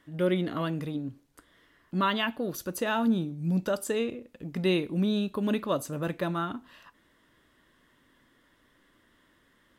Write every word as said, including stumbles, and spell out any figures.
Doreen Allen Green. Má nějakou speciální mutaci, kdy umí komunikovat s veverkama.